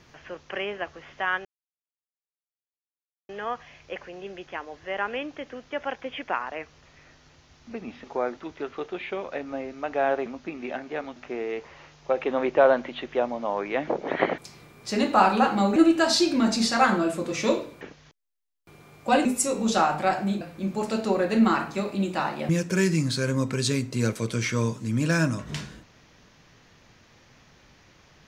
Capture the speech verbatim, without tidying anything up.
sorpresa quest'anno e quindi invitiamo veramente tutti a partecipare. Benissimo, qua tutti al Photoshow e magari quindi andiamo che qualche novità la anticipiamo noi, eh? Se ne parla, ma novità Sigma ci saranno al Photoshow? Quale Maurizio Busatra, di importatore del marchio in Italia. Mia Trading saremo presenti al Photoshow di Milano.